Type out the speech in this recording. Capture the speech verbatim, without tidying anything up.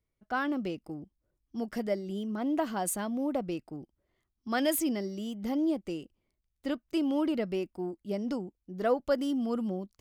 ಕಾಣಬೇಕು, ಮುಖದಲ್ಲಿ ಮಂದಹಾಸ ಮೂಡಬೇಕು, ಮನಸಿನಲ್ಲಿ ಧನ್ಯತೆ, ತೃಪ್ತಿ ಮೂಡಿರಬೇಕು ಎಂದು ದ್ರೌಪದಿ ಮುರ್ಮು